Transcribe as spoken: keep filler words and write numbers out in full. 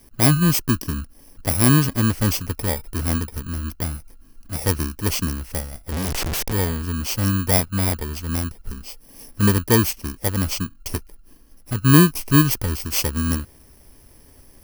While he was speaking, the hands on the face of the clock behind the great man's back, a heavy, glistening affair of massive scrolls in the same dark marble as the mantelpiece, and with a ghostly, evanescent tick, had moved through the space of seven minutes.